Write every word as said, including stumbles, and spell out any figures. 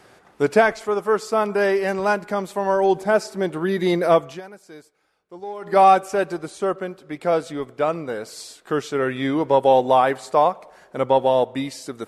The text for the first Sunday in Lent comes from our Old Testament reading of Genesis. The Lord God said to the serpent, "Because you have done this, cursed are you above all livestock and above all beasts of the